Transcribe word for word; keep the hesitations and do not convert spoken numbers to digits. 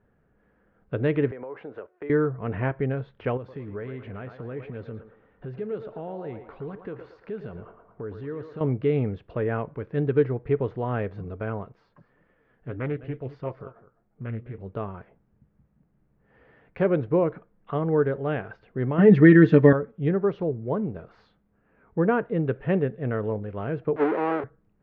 The negative emotions of fear, unhappiness, jealousy, rage, and isolationism has given us all a collective schism where zero-sum games play out with individual people's lives in the balance. And many people suffer, many people die. Kevin's book, Onward at Last, reminds readers of our universal oneness. We're not independent in our lonely lives, but we are